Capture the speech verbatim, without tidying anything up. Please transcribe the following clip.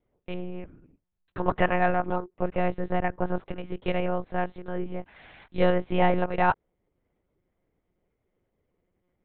eh, como que regalarlo, porque a veces eran cosas que ni siquiera iba a usar, sino dice, yo decía y lo miraba